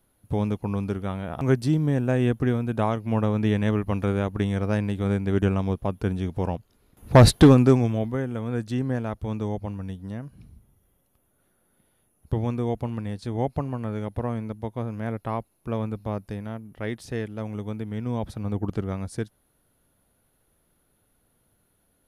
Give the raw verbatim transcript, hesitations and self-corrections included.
இப்போ வந்து கொண்டு வந்திருக்காங்க. உங்கள் ஜிமெயிலில் எப்படி வந்து டார்க் மோடை வந்து எனேபிள் பண்ணுறது அப்படிங்கிறத இன்றைக்கி வந்து இந்த வீடியோவில் நம்ம பார்த்து தெரிஞ்சுக்க போகிறோம். ஃபஸ்ட்டு வந்து உங்கள் மொபைலில் வந்து ஜிமெயில் ஆப்பை வந்து ஓப்பன் பண்ணிக்கங்க. இப்போ வந்து ஓப்பன் பண்ணியாச்சு. ஓப்பன் பண்ணதுக்கப்புறம் இந்த பக்கம் மேலே டாப்பில் வந்து பார்த்தீங்கன்னா ரைட் சைடில் உங்களுக்கு வந்து மெனு ஆப்ஷன் வந்து கொடுத்துருக்காங்க. சரி,